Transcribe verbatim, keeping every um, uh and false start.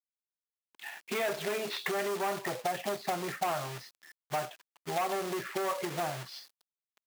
He has reached twenty-one professional semi-finals, but won only four events.